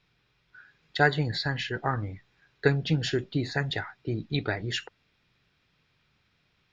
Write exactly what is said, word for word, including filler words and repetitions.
嘉靖三十二年，登进士第三甲第一百一十八名。